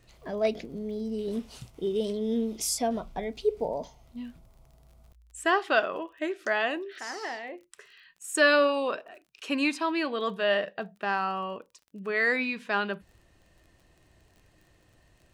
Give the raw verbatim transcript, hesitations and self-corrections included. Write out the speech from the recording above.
I like meeting, meeting some other people. Yeah. Sappho, hey friend. Hi. So, can you tell me a little bit about where you found a